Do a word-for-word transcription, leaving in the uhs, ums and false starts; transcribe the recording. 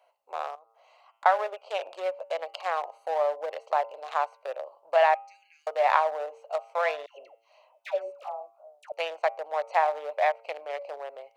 mom. I really can't give an account for what it's like in the hospital, but I do know that I was afraid of things like the mortality of African American women.